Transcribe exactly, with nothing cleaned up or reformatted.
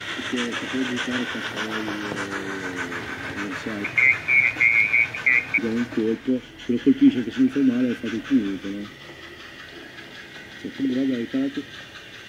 perché potrei buttare questa universale, diamo un colpo, se lo colpisce che se mi fa male ha fatto il punto, no? Cioè, come guarda, hai calato